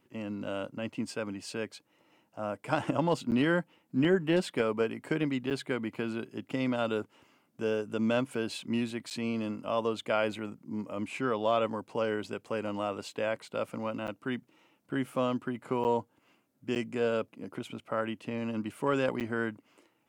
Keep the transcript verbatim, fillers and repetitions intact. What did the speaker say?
in uh, nineteen seventy-six. Uh, kind of almost near near disco, but it couldn't be disco because it, it came out of the the Memphis music scene, and all those guys are, I'm sure a lot of them were players that played on a lot of the Stax stuff and whatnot. Pretty pretty fun, pretty cool, big uh, Christmas party tune. And before that, we heard